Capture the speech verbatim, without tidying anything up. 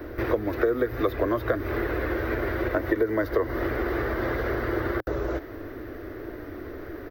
como ustedes los conozcan. Aquí les muestro.